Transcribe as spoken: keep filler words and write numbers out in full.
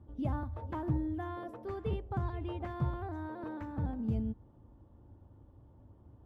யா அல்லாஹ் ஸ்துதி பாடிடாம்.